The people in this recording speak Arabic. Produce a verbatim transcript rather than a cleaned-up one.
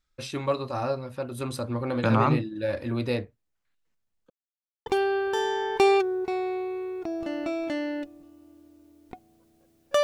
عشرين برضه تعرضنا فيها للظلم ساعة ما كنا كان بنقابل عن ال- الوداد.